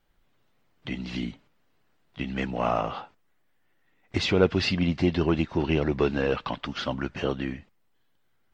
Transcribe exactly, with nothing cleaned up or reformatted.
d'une vie, d'une mémoire, et sur la possibilité de redécouvrir le bonheur quand tout semble perdu.